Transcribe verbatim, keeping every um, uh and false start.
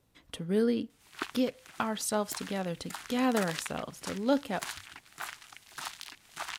to really get ourselves together, to gather ourselves, to look at